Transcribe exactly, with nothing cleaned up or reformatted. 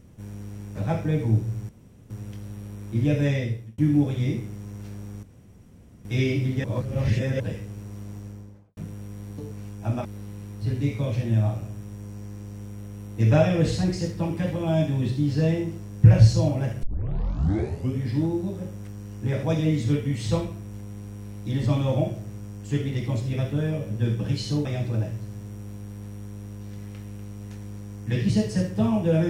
Rappelez-vous, il y avait Dumouriez et il y avait c'est le décor général. Et Barrère le cinq septembre quatre-vingt-douze disait « Plaçons la du jour, les royalistes veulent du sang, ils en auront, celui des conspirateurs de Brissot et Antoinette. » Le dix-sept septembre de la même